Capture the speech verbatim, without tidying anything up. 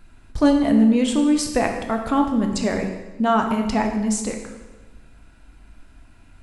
Discipline and the mutual respect are complementary, not antagonistic.